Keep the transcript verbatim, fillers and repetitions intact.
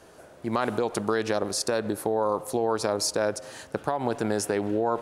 You might have built a bridge out of a stud before, or floors out of studs. The problem with them is they warp